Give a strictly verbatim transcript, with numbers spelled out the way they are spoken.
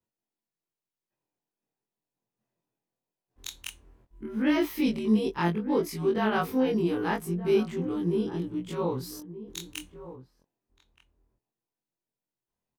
Redfield ní àdúgbò tí ó dára fún ènìyàn láti gbé jùlọ ní ìlú Jos.